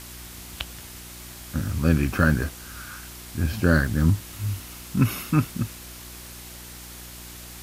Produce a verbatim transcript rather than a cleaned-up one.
Uh, Lindy trying to distract him.